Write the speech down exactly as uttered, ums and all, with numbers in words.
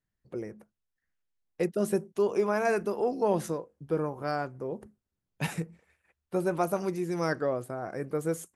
completa. Entonces tú, imagínate tú, un oso drogando. Entonces pasa muchísimas cosas. Entonces